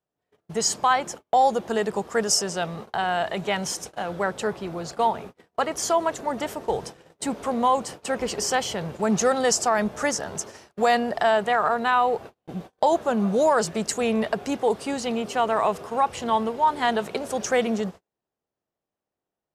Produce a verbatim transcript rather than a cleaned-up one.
despite all the political criticism uh, against uh, where Turkey was going. But it's so much more difficult to promote Turkish accession when journalists are imprisoned, when uh, there are now open wars between uh, people accusing each other of corruption on the one hand, of infiltrating